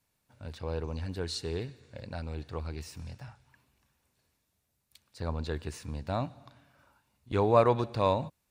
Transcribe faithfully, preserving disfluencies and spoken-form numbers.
저와 여러분이 한 절씩 나누어 읽도록 하겠습니다. 제가 먼저 읽겠습니다. 여호와로부터